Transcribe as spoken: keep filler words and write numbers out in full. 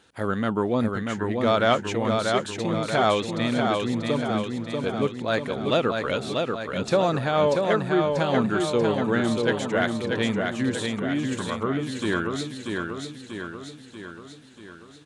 I remember one I remember he one got out, showing got out, showing cows standing between something that looked like a letterpress, and telling how every pound or so of Graham's extract contained juice squeezed from a herd of steers.